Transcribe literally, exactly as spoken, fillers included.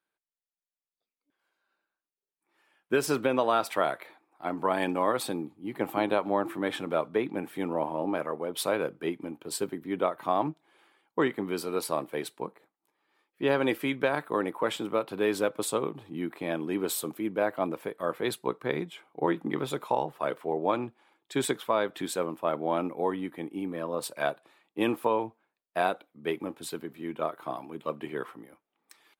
This has been The Last Track. I'm Brian Norris, and you can find out more information about Bateman Funeral Home at our website at bateman pacific view dot com, or you can visit us on Facebook. If you have any feedback or any questions about today's episode, you can leave us some feedback on the fa- our Facebook page, or you can give us a call, five four one, two six five, two seven five one, or you can email us at info at bateman pacific view dot com. We'd love to hear from you.